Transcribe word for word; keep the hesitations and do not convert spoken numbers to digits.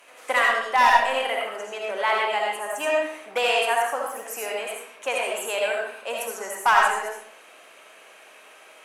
tramitar el reconocimiento, la legalización de esas construcciones que se hicieron en sus espacios